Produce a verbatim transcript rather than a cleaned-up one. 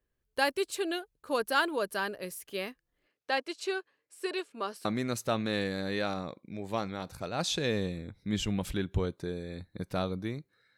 תَتہِ چھُنہٕ کھوژان ووژان أسۍ کینٛہہ تَتہِ چھُ صرف מס מן הסתם היה מובן מההתחלה שמישהו מפליל פה את את ארדי